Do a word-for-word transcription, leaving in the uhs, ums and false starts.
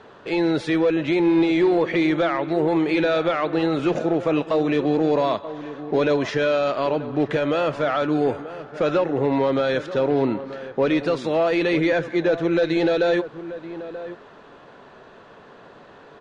الإنس والجن يوحي بعضهم إلى بعض زخرف القول غرورا ولو شاء ربك ما فعلوه فذرهم وما يفترون ولتصغى إليه أفئدة الذين لا يؤمنون